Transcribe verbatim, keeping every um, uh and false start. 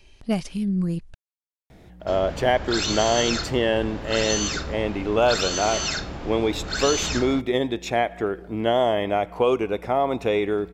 Let him weep. Uh, chapters nine, ten, and and eleven. I, when we first moved into chapter nine, I quoted a commentator